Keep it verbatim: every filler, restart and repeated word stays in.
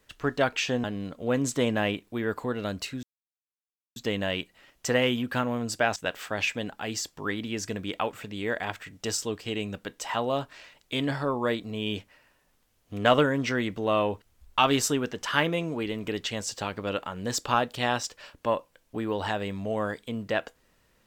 production on Wednesday night. We recorded on Tuesday night. Today, UConn women's basketball, that freshman Ice Brady is going to be out for the year after dislocating the patella in her right knee. Another injury blow. Obviously, with the timing, we didn't get a chance to talk about it on this podcast, but we will have a more in-depth